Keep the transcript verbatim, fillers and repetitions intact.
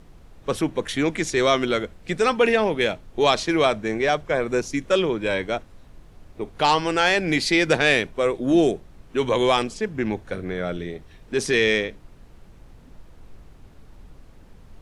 पशु पक्षियों की सेवा में लगा, कितना बढ़िया हो गया। वो आशीर्वाद देंगे, आपका हृदय शीतल हो जाएगा। तो कामनाएं निषेध हैं, पर वो जो भगवान से विमुख करने वाले हैं। जैसे